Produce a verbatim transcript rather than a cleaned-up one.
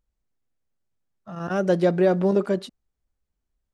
Ah, dá de abrir a bunda com a tia.